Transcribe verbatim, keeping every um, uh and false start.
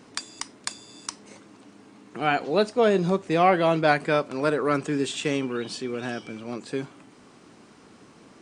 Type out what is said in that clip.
Alright, well let's go ahead and hook the argon back up and let it run through this chamber and see what happens. Want to?